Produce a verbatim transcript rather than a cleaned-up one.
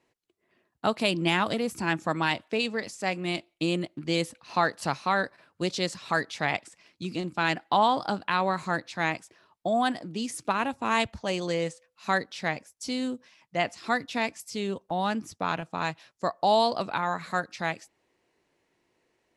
Okay, now it is time for my favorite segment in this Heart to Heart, which is Heart Tracks. You can find all of our Heart Tracks on the Spotify playlist, Heart Tracks two. That's Heart Tracks two on Spotify for all of our Heart Tracks.